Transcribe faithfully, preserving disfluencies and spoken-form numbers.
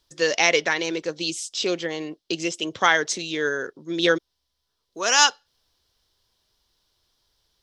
the added dynamic of these children existing prior to your your what up